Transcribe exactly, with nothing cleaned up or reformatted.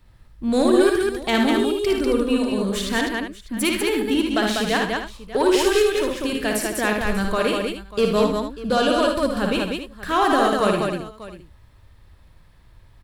মৌলুদ এমন একটি ধর্মীয় অনুষ্ঠান যেখানে দ্বীপবাসীরা ঐশ্বরিক শক্তির কাছে প্রার্থনা করে এবং দলবদ্ধভাবে খাওয়া দাওয়া করে।